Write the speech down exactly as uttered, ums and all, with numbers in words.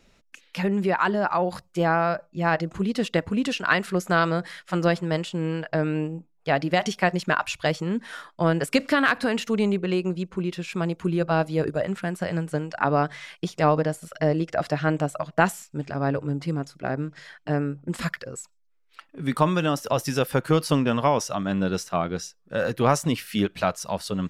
können wir alle auch der, ja, den politisch, der politischen Einflussnahme von solchen Menschen ähm, ja, die Wertigkeit nicht mehr absprechen. Und es gibt keine aktuellen Studien, die belegen, wie politisch manipulierbar wir über InfluencerInnen sind. Aber ich glaube, dass es äh, liegt auf der Hand, dass auch das mittlerweile, um im Thema zu bleiben, ähm, ein Fakt ist. Wie kommen wir denn aus, aus dieser Verkürzung denn raus am Ende des Tages? Äh, du hast nicht viel Platz auf so einem